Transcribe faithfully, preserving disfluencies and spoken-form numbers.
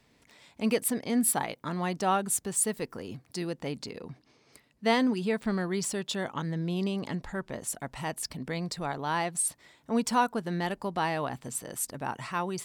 and get some insight on why dogs specifically do what they do. Then we hear from a researcher on the meaning and purpose our pets can bring to our lives, and we talk with a medical bioethicist about how we